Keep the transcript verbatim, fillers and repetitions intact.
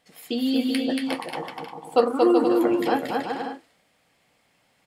fil through